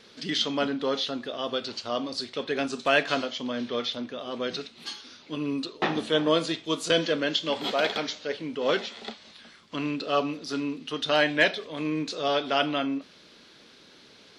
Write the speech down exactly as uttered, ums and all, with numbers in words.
die schon mal in Deutschland gearbeitet haben. Also ich glaube, der ganze Balkan hat schon mal in Deutschland gearbeitet. Und ungefähr neunzig Prozent der Menschen auf dem Balkan sprechen Deutsch und ähm, sind total nett und äh, laden dann